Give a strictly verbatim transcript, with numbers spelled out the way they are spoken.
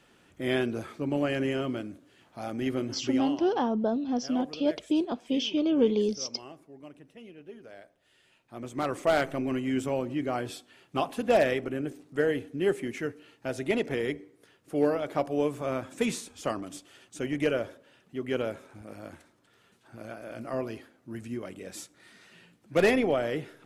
and the millennium and um, even beyond. The instrumental album has not yet been officially released. We're going to continue to do that. Um, as a matter of fact, I'm going to use all of you guys, not today, but in the very near future, as a guinea pig for a couple of uh, feast sermons. So you get a, you'll get a, uh, uh, an early review, I guess. But anyway,